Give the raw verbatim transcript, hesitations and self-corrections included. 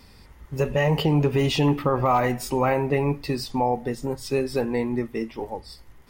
The banking division provides lending to small businesses and individuals.